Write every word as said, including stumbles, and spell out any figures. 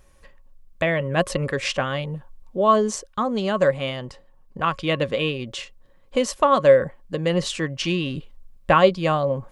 Baron Metzengerstein was, on the other hand, not yet of age. His father, the Minister G, died young